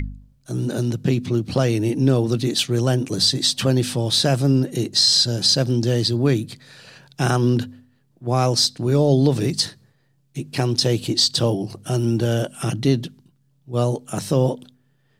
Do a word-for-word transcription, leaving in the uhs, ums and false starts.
and and the people who play in it know that it's relentless. It's twenty-four seven, it's uh, seven days a week. And whilst we all love it, it can take its toll. And uh, I did, well, I thought